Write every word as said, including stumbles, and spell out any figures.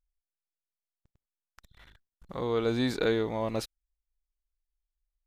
هو لذيذ، ايوه، ما هو انا